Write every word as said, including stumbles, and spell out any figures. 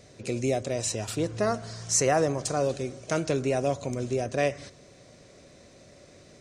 Que el día tres sea fiesta. Se ha demostrado que tanto el día dos como el día tres